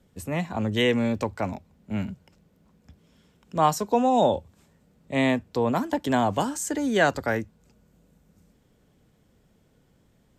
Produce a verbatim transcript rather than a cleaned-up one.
ですね。あのゲーム特化の。うん。まああそこも、えー、っと、なんだっけな、バースレイヤーとか、